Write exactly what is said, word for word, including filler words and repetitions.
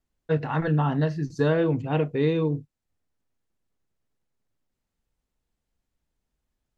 اتعامل مع الناس ازاي ومش عارف ايه و...